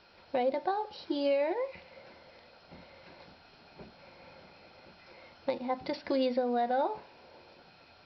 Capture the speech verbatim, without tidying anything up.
right about here. Might have to squeeze a little.